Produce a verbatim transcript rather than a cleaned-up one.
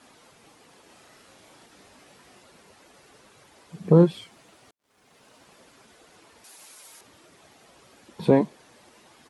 Pois, sim.